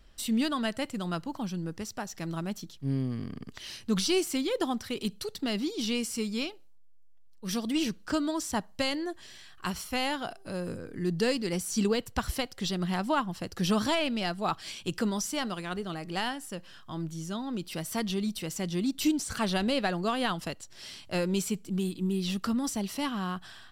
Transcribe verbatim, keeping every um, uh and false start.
Je suis mieux dans ma tête et dans ma peau quand je ne me pèse pas. C'est quand même dramatique. Mmh. Donc, j'ai essayé de rentrer. Et toute ma vie, j'ai essayé... Aujourd'hui, je commence à peine à faire euh, le deuil de la silhouette parfaite que j'aimerais avoir, en fait, que j'aurais aimé avoir. Et commencer à me regarder dans la glace en me disant « Mais tu as ça de joli, tu as ça de joli, tu ne seras jamais Eva Longoria, en fait. Euh, » mais, c'est, mais, mais je commence à le faire à,